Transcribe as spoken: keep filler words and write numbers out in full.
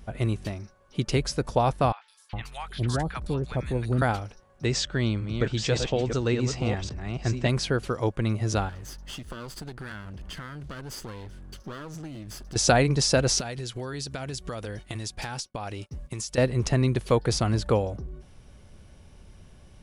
anything. He takes the cloth off and walks and toward, walks a couple toward a couple of women in the crowd. They scream, but he just holds a lady's hand and thanks her for opening his eyes. She falls to the ground, charmed by the slave. Wells leaves, deciding to set aside his worries about his brother and his past body, instead intending to focus on his goal.